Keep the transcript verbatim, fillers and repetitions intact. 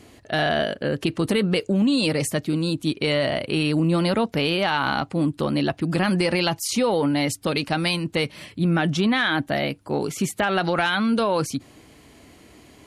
eh, che potrebbe unire Stati Uniti eh, e Unione Europea appunto nella più grande relazione storicamente immaginata. Ecco, si sta lavorando, si